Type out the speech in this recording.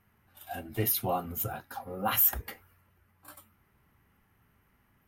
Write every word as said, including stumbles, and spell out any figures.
And this one's a classic.